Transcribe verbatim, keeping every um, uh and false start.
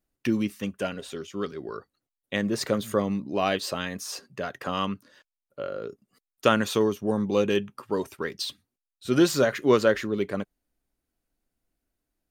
do we think dinosaurs really were? And this comes from live science dot com. Uh, dinosaurs, warm-blooded, growth rates. So this is actually was actually really kind of